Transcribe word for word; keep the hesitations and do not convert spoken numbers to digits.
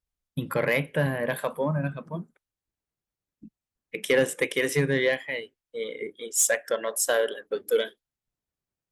Incorrecta, era Japón, era Japón. Te quieres, te quieres ir de viaje y, y- y exacto, no sabes la cultura.